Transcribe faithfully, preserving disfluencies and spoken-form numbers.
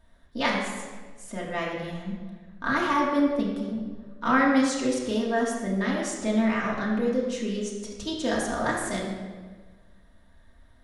Yes, said Raggedy Ann. I have been thinking. Our mistress gave us the nice dinner out under the trees to teach us a lesson.